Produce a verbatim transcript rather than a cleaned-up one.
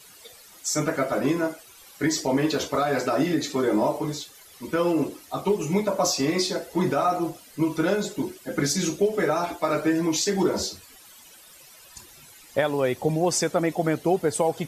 Santa Catarina, principalmente as praias da ilha de Florianópolis. Então, a todos muita paciência, cuidado, no trânsito é preciso cooperar para termos segurança. É, Lua, e como você também comentou, o pessoal que